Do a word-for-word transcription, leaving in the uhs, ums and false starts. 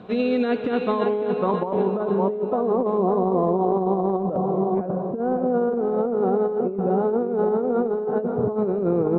الذين كفروا فضرب الرقاب